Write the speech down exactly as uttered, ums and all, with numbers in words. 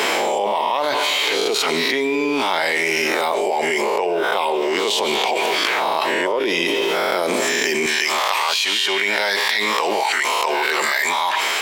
我媽咧就曾經係啊王明道教會嘅信徒啊。如果你誒年齡大少少，應該聽到王明道呢個名啊。